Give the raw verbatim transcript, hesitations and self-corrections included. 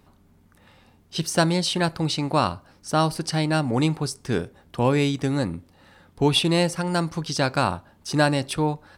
십삼 일 신화통신과 사우스차이나 모닝포스트, 더웨이 등은 보슌의 상남프 기자가 지난해 초